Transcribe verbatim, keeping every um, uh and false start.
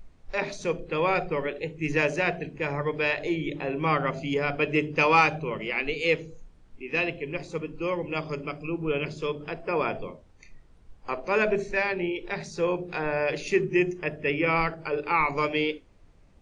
احسب تواتر الاهتزازات الكهربائية المارة فيها. بدي التواتر يعني اف، لذلك بنحسب الدور وبناخذ مقلوب ونحسب التواتر. الطلب الثاني احسب شدة التيار الأعظمي